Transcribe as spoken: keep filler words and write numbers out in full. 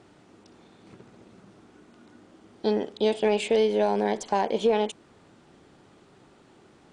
And you have to make sure these are all in the right spot. If you're going to